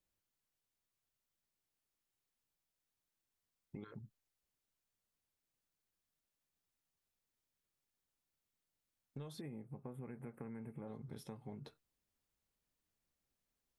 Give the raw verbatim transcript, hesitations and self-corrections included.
لا. No, sí, papás ahorita actualmente, claro, que están juntos.